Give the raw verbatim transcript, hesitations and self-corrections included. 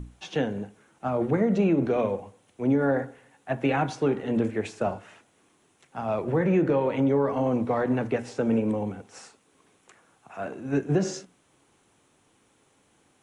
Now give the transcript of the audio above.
Question, uh, where do you go when you're at the absolute end of yourself? Uh, where do you go in your own Garden of Gethsemane moments? Uh, th this